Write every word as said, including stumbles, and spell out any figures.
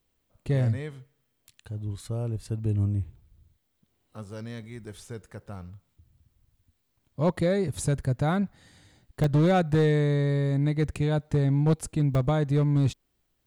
כן. יניב? כדורסל, הפסד בינוני. אז אני אגיד הפסד קטן. אוקיי, הפסד קטן. כדוריד נגד קריית מוצקין בבית יום